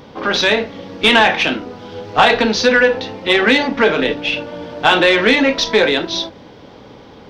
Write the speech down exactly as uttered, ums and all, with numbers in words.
democracy in action. I consider it a real privilege and a real experience